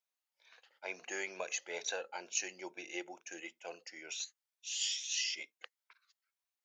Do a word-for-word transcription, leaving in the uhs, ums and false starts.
I'm doing much better, and soon you'll be able to return to your shape.